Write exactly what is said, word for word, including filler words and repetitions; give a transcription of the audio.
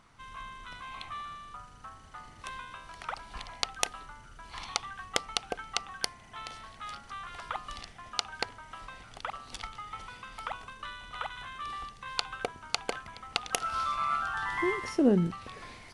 Excellent.